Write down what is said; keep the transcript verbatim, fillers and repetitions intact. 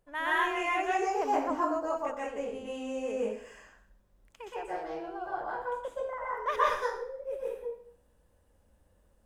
นั่นเนี่ยก็ยังเห็นทำตัวปกติดีใครจะไม่รู้ว่าเขาคิดอะไร